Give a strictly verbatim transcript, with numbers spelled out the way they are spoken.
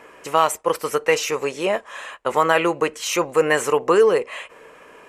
вас просто за те, що ви є. Вона любить, що б ви не зробили.